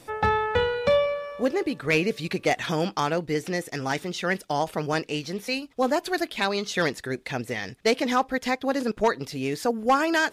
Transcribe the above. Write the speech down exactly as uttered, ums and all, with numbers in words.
Wouldn't it be great if you could get home, auto, business, and life insurance all from one agency? Well, that's where the Cowie Insurance Group comes in. They can help protect what is important to you, so why not